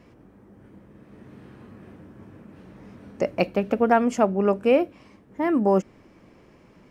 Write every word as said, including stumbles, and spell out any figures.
তো একটা একটা করে আমি সবগুলোকে হ্যাঁ বস